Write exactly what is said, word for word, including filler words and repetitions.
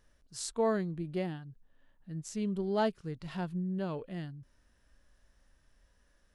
The scoring began and seemed likely to have no end.